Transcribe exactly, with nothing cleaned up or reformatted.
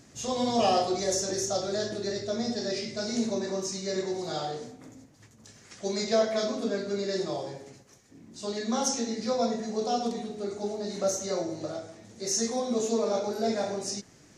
Sono onorato di essere stato eletto direttamente dai cittadini come consigliere comunale, come già accaduto nel duemilanove. Sono il maschio ed il giovane più votato di tutto il comune di Bastia Umbra e secondo solo la collega consigliera